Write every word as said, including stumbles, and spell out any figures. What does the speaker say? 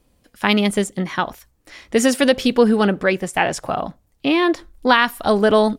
finances, and health. This is for the people who want to break the status quo and laugh a little